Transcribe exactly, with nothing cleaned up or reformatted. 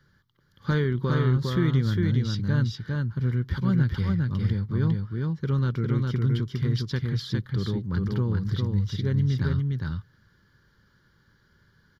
화요일과, 화요일과 수요일이 만나는, 수요일이 시간, 시간 하루를 평안하게, 평안하게 마무리하고요. 마무리하고요. 새로운 하루를, 새로운 하루를 기분 좋게, 기분 좋게 시작할 수 있도록 만들어, 만들어 시간입니다. 시간입니다.